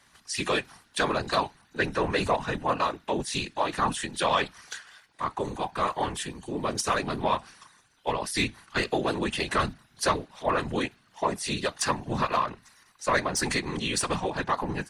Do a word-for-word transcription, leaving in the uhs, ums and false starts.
此舉將唔能夠令到美國喺烏克蘭保持外交存在。白宮國家安全顧問沙利文話，俄羅斯喺奧運會期間就可能會開始入侵烏克蘭。沙利文星期五二月十一號喺白宮日